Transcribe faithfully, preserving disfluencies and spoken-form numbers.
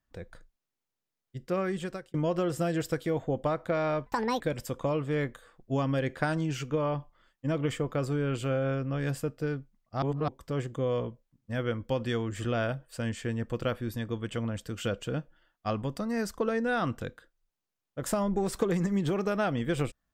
Tak. I to idzie taki model, znajdziesz takiego chłopaka, maker cokolwiek, uamerykanisz go i nagle się okazuje, że no niestety albo ktoś go, nie wiem, podjął źle, w sensie nie potrafił z niego wyciągnąć tych rzeczy, albo to nie jest kolejny Antek. Tak samo było z kolejnymi Jordanami, wiesz o